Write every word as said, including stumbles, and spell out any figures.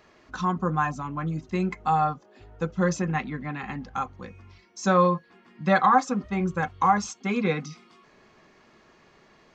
compromise on when you think of the person that you're going to end up with. So there are some things that are stated